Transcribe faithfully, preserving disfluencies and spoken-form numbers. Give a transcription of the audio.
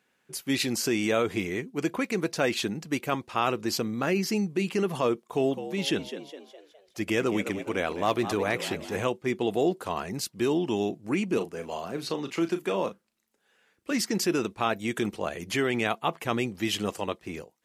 It's Vision C E O here with a quick invitation to become part of this amazing beacon of hope called Vision. Together we can put our love into action to help people of all kinds build or rebuild their lives on the truth of God. Please consider the part you can play during our upcoming Vision-a-thon appeal.